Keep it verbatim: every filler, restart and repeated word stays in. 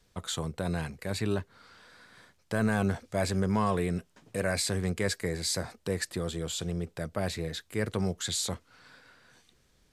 Jakso on tänään käsillä. Tänään pääsemme maaliin eräässä hyvin keskeisessä tekstiosiossa, nimittäin pääsiäiskertomuksessa.